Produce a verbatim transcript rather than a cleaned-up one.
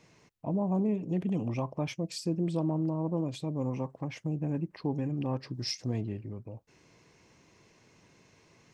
Ama hani ne bileyim uzaklaşmak istediğim zamanlarda mesela ben uzaklaşmayı denedik çoğu benim daha çok üstüme geliyordu.